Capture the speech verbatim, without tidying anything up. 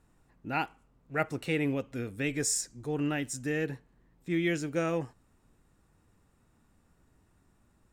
not replicating what the Vegas Golden Knights did a few years ago.